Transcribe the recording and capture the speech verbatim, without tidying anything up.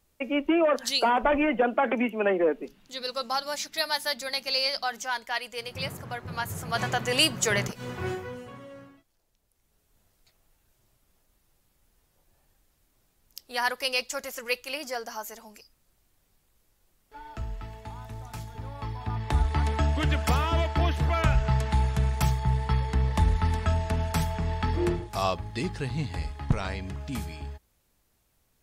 की थी और कहा था कि ये जनता के बीच में नहीं रहती। जी बिल्कुल, बहुत बहुत शुक्रिया हमारे साथ जुड़ने के लिए और जानकारी देने के लिए। इस खबर पर हमारे संवाददाता दिलीप जुड़े थे। यहाँ रुकेंगे एक छोटे से ब्रेक के लिए, जल्द हाजिर होंगे। कुछ भाव पुष्प। आप देख रहे हैं प्राइम टीवी।